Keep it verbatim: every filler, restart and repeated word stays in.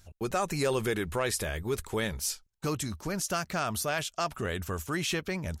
without the elevated price tag with Quince. Go to quince.com slash upgrade for free shipping and